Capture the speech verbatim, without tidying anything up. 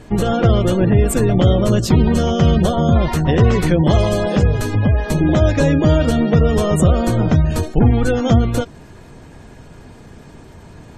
Darada heze mama chuna ma ek ma magai marang darwaza purana